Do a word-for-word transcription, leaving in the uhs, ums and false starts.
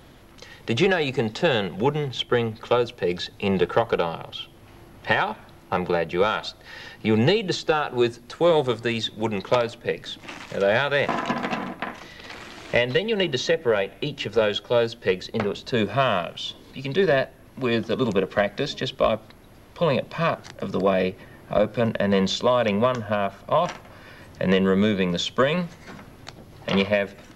Did you know you can turn wooden spring clothes pegs into crocodiles? How? I'm glad you asked. You'll need to start with twelve of these wooden clothes pegs. There they are there. And then you'll need to separate each of those clothes pegs into its two halves. You can do that with a little bit of practice just by pulling it part of the way open and then sliding one half off and then removing the spring, and you have